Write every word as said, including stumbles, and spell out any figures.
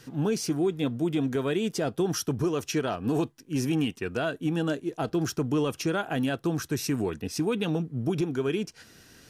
Мы сегодня будем говорить о том, что было вчера. Ну вот, извините, да, именно о том, что было вчера, а не о том, что сегодня. Сегодня мы будем говорить